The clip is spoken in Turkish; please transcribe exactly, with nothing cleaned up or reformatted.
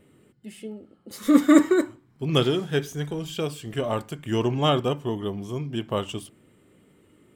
Düşün. Bunları hepsini konuşacağız çünkü artık yorumlar da programımızın bir parçası.